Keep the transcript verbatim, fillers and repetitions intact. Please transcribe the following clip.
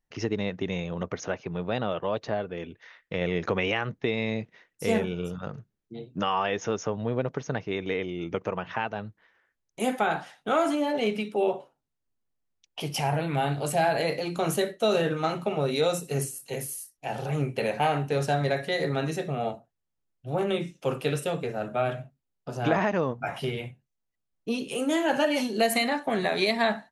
Quizá tiene, tiene unos personajes muy buenos, de Rochard, del el comediante, ¿cierto? el... No, esos son muy buenos personajes, el, el Doctor Manhattan. Epa, no, sí, dale, y tipo, qué charro el man. O sea, el, el concepto del man como Dios es, es, es re interesante. O sea, mira que el man dice como, bueno, ¿y por qué los tengo que salvar? O sea, Claro, ¿para qué? Y, y nada, dale, la escena con la vieja.